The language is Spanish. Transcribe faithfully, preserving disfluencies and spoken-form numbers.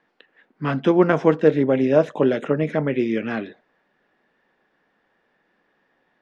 Mantuvo una fuerte rivalidad con la Crónica Meridional.